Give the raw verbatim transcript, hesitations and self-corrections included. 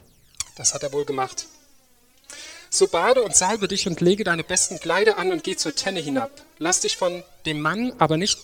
Das hat er wohl gemacht. So bade und salbe dich und lege deine besten Kleider an und geh zur Tenne hinab. Lass dich von dem Mann aber nicht